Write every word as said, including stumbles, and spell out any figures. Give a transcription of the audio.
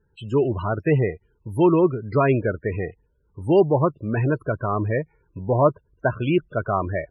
جو ابھارتے ہیں وہ لوگ ڈرائنگ کرتے ہیں۔ وہ بہت محنت کا کام ہے، بہت تخلیق کا کام ہے۔